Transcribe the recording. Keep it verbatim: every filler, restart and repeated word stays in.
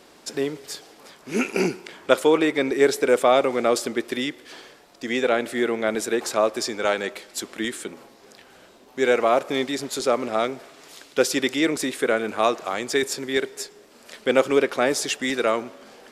nimmt. Nach Vorliegen erster Erfahrungen aus dem Betrieb die Wiedereinführung eines Rexhaltes in Rheineck zu prüfen. Wir erwarten in diesem Zusammenhang, dass die Regierung sich für einen Halt einsetzen wird, wenn auch nur der kleinste Spielraum